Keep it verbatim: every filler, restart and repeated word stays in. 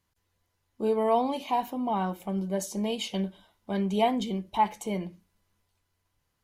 We were only half a mile from the destination when the engine packed in.